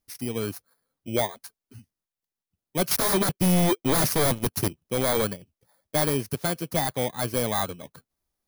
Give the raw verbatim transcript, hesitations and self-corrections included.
Steelers want. Let's start with the lesser of the two, the lower name. That is defensive tackle Isaiah Loudermilk.